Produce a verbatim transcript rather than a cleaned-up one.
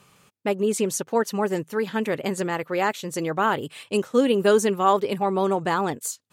Magnesium supports more than three hundred enzymatic reactions in your body, including those involved in hormonal balance.